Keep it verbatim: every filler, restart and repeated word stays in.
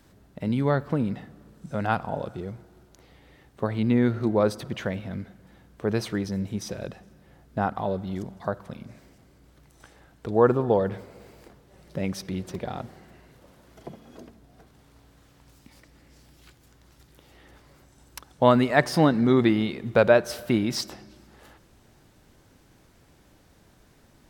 And you are clean, though not all of you." For he knew who was to betray him. For this reason he said, "Not all of you are clean." The word of the Lord. Thanks be to God. Well, in the excellent movie Babette's Feast,